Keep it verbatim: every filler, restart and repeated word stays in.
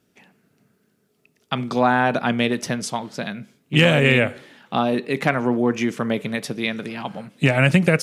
I'm glad I made it ten songs in. You yeah, yeah, I mean? yeah. Uh, it kind of rewards you for making it to the end of the album. Yeah, and I think that's